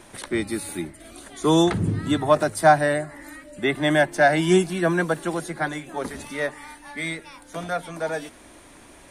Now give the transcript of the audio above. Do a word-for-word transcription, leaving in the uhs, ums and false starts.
Page is free. सो ये बहुत अच्छा है, देखने में अच्छा है। यही चीज हमने बच्चों को सिखाने की कोशिश की है कि सुंदर सुंदर